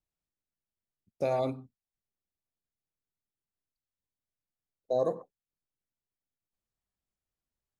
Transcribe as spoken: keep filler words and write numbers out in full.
تع- تعرف